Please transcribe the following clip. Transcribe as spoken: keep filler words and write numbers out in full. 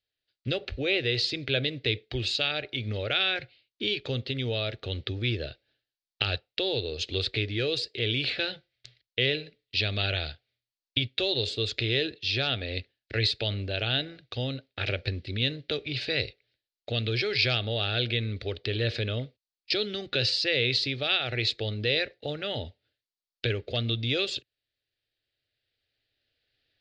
No puedes simplemente pulsar ignorar y continuar con tu vida. A todos los que Dios elija, Él llamará, y todos los que Él llame responderán con arrepentimiento y fe. Cuando yo llamo a alguien por teléfono, yo nunca sé si va a responder o no, pero cuando Dios